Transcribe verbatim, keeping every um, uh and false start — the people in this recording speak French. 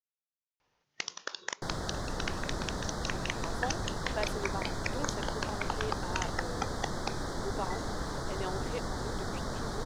Bah, c'est les parents. Donc cette conformité à euh, aux parents, elle est ancrée en nous depuis toujours.